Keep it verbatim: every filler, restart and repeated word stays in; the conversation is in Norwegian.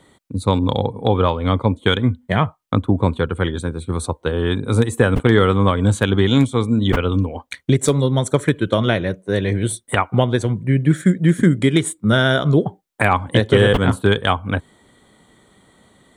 sånn overhaling av kantkjøring. Ja. Men to kantkjørte felger, så jeg skulle få satt det i, altså i stedet for å gjøre det den dagen jeg selger bilen, så gjør jeg det nå. Litt som når man skal flytte ut av en leilighet eller hus. Ja. Man liksom, du, du, du fuger listene nå. Ja, ikke mens du, ja, nett.